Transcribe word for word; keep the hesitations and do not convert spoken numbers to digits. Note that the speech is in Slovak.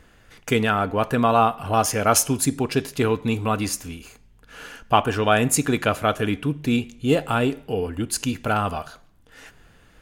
Keňa a Guatemala hlásia rastúci počet tehotných mladistvých. Pápežová encyklika Fratelli Tutti je aj o ľudských právach.